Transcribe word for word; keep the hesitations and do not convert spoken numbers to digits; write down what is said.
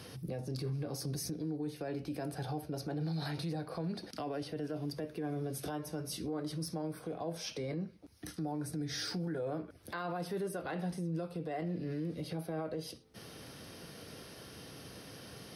ja, sind die Hunde auch so ein bisschen unruhig, weil die die ganze Zeit hoffen, dass meine Mama halt wiederkommt. Aber ich werde jetzt auch ins Bett gehen, weil wir haben jetzt dreiundzwanzig Uhr und ich muss morgen früh aufstehen. Morgen ist nämlich Schule. Aber ich würde jetzt auch einfach diesen Vlog hier beenden. Ich hoffe, er hat euch